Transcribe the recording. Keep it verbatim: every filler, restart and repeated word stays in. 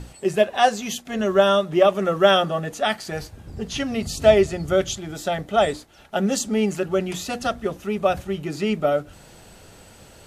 is that as you spin around the oven around on its axis, the chimney stays in virtually the same place. And this means that when you set up your three by three gazebo,